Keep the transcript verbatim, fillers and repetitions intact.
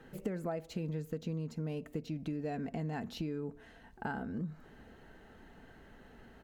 if there's life changes that you need to make, that you do them, and that you um,